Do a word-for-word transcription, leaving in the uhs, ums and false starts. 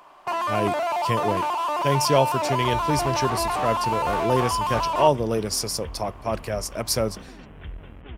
I can't wait. Thanks, y'all, for tuning in. Please make sure to subscribe to the latest and catch all the latest Sys Talk podcast episodes.